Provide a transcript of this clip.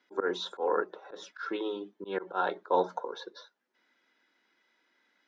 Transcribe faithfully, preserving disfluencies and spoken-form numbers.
Roversford has three nearby golf courses.